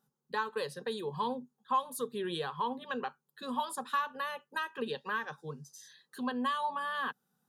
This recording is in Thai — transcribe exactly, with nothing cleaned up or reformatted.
ดาวเกรดฉันไปอยู่ห้องห้อง superior ห้องที่มันแบบคือห้องสภาพน่าน่าเกลียดมากอะคุณคือมันเน่ามาก